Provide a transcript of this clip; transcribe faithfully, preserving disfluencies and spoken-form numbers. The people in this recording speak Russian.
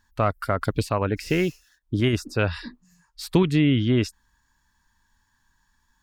так, как описал Алексей. Есть студии, есть